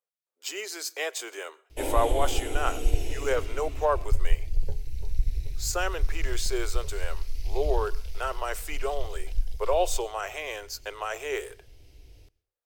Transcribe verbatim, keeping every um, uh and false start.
Jesus answered him, If I wash you not, you have no part with me. Simon Peter says unto him, Lord, not my feet only, but also my hands and my head.